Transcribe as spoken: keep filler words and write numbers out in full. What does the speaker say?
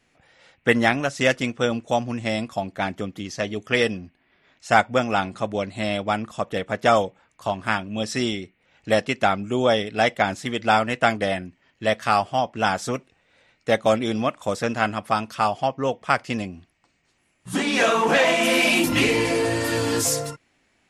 เป็นหยังรัสเซียจึงเพิ่มความรุนแรงของการโจมตีใส่ยูเครนสากเบื้องหลังขบวนแห่วันขอบใจพระเจ้าของห้างเมอร์ซี่และติดตามด้วยรายการชีวิตลาวในต่างแดนและข่าวรอบล่าสุดแต่ก่อนอื่นหมดขอเชิญท่านรับฟังข่าวรอบโลกภาคที่หนึ่ง วี โอ เอ News